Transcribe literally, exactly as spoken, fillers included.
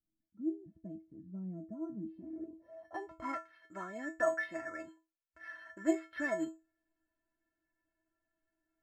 green spaces via garden sharing, and pets via dog sharing. This trend